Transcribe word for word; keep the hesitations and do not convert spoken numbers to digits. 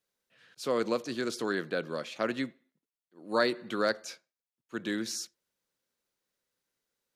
So I would love to hear the story of Dead Rush. How did you write, direct, produce,